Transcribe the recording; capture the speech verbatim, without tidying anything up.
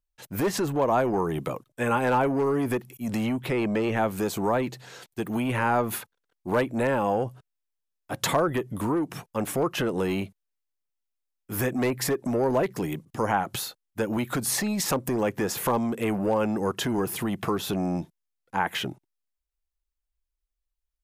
This is what I worry about. And I, and I worry that the U K may have this right, that we have right now a target group, unfortunately, that makes it more likely, perhaps, that we could see something like this from a one or two or three person action.